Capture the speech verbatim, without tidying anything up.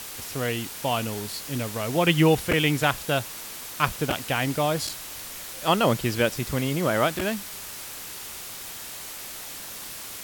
three finals in a row. What are your feelings after after that game, guys? Oh, no one cares about T twenty anyway, right? Do they?